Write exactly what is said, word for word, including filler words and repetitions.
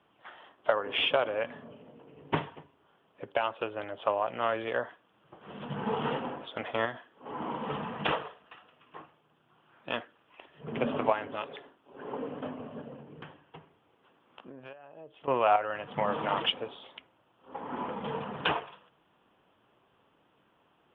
If I were to shut it, it bounces and it's a lot noisier. This one here. Yeah, guess the volume's not. It's a little louder and it's more obnoxious.